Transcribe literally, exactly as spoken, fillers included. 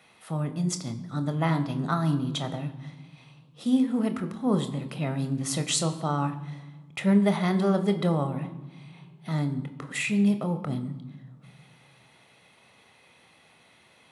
For an instant, on the landing, eyeing each other, he who had proposed their carrying the search so far turned the handle of the door and, pushing it open,